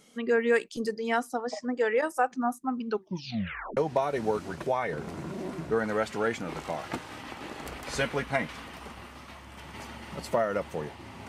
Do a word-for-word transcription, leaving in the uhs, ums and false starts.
görüyor, İkinci Dünya Savaşı'nı görüyor. Zaten aslında bin dokuz yüz. No bodywork required during the restoration of the car. Simply paint. Let's fire it up for you.